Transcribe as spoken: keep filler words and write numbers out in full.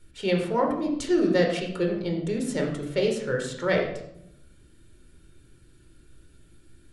She informed me, too, that she couldn't induce him to face her straight.